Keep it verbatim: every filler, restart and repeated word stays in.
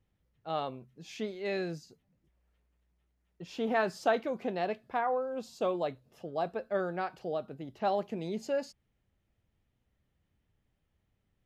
Um, she is... She has psychokinetic powers, so like telepathy, or not telepathy, telekinesis.